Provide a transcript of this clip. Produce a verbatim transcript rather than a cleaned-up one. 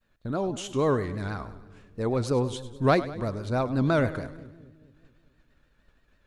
An old story now. There was those Wright brothers out in America.